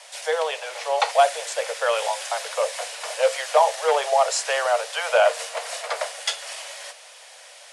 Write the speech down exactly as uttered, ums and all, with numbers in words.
fairly neutral. Black beans take a fairly long time to cook. Now, if you don't really want to stay around and do that,